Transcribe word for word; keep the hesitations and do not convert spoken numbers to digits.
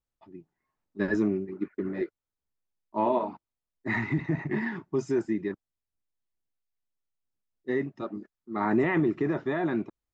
صاحبي، لازم نجيب كمية. اه. بص يا سيدي، انت ما هنعمل كده فعلا.